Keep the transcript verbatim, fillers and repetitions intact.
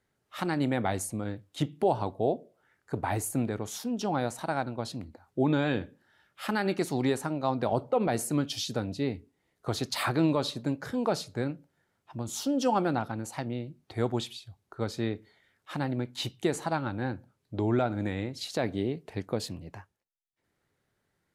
하나님의 말씀을 기뻐하고 그 말씀대로 순종하여 살아가는 것입니다. 오늘 하나님께서 우리의 삶 가운데 어떤 말씀을 주시든지 그것이 작은 것이든 큰 것이든 한번 순종하며 나가는 삶이 되어 보십시오. 그것이 하나님을 깊게 사랑하는 놀라운 은혜의 시작이 될 것입니다.